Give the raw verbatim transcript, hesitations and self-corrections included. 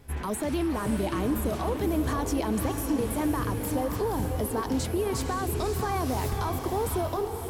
Außerdem laden wir ein zur Opening Party am sechsten Dezember ab zwölf Uhr. Es warten Spiel, Spaß und Feuerwerk auf große und